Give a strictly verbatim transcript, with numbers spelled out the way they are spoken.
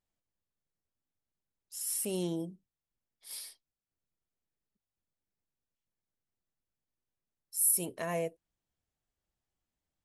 Sim, sim. Ah, é.